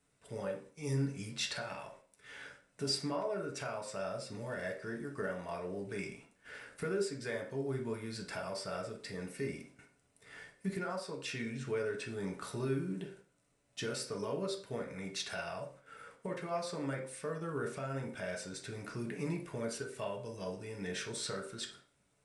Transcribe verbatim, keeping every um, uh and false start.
point in each tile. The smaller the tile size, the more accurate your ground model will be. For this example, we will use a tile size of ten feet. You can also choose whether to include just the lowest point in each tile, or to also make further refining passes to include any points that fall below the initial surface